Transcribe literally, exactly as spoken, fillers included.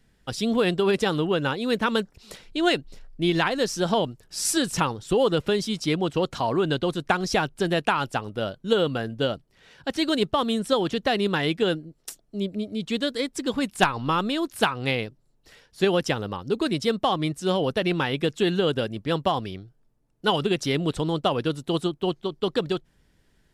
啊，新会员都会这样的问啊，因为他们，因为你来的时候，市场所有的分析节目所讨论的都是当下正在大涨的、热门的，啊，结果你报名之后，我就带你买一个，你你你觉得，哎，这个会涨吗？没有涨哎，所以我讲了嘛，如果你今天报名之后，我带你买一个最热的，你不用报名，那我这个节目从头到尾都是都是都都都根本就